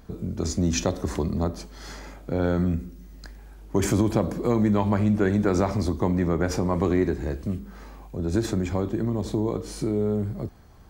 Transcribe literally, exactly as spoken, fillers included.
das nie stattgefunden hat. Ähm, wo ich versucht habe, irgendwie noch mal hinter, hinter Sachen zu kommen, die wir besser mal beredet hätten. Und das ist für mich heute immer noch so, als, äh, als